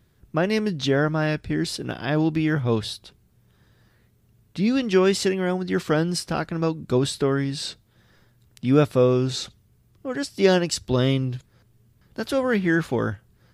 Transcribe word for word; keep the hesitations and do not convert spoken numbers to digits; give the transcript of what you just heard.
My name is Jeremiah Pierce, and I will be your host. Do you enjoy sitting around with your friends talking about ghost stories, U F Os, or just the unexplained? That's what we're here for.